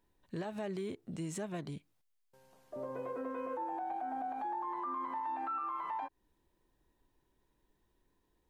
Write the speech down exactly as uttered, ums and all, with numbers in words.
La vallée des avalés.